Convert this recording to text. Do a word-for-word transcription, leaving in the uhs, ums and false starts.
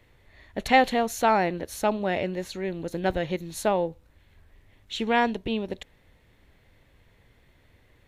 a telltale sign that somewhere in this room was another hidden soul. She ran the beam of the